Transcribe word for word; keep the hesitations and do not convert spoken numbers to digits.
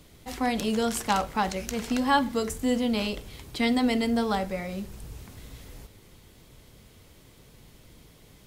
For an Eagle Scout project, if you have books to donate, turn them in in the library.